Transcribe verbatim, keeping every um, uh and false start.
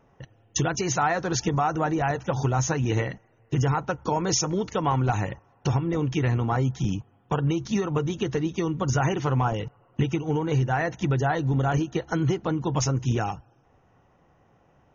चुनांचे इस आयत और इसके बाद वाली आयत का खुलासा यह है कि जहां तक कौम समूद का मामला है तो हमने उनकी रहनुमाई की और नेकी और बदी के तरीके उन पर जाहिर फरमाए, लेकिन उन्होंने हिदायत की बजाय गुमराही के अंधेपन को पसंद किया।